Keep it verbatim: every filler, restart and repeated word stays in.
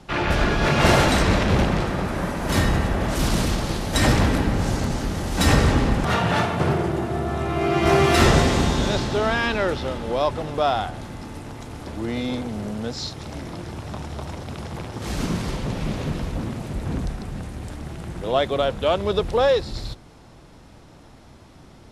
Mister Anderson, welcome back. We missed you. You like what I've done with the place?